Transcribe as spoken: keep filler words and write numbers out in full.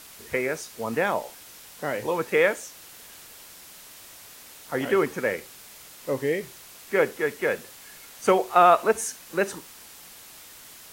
Mateus Blundell. Hi. Hello, Mateus. How are you Hi. doing today? Okay. Good, good, good. So uh, let's let's